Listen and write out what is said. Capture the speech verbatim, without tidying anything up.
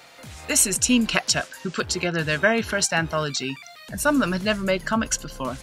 This is Team Ketchup, who put together their very first anthology, and some of them had never made comics before.